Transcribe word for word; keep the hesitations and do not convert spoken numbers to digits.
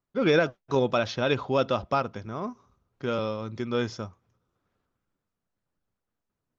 Creo que era como para llevar el juego a todas partes, ¿no? Creo, entiendo eso.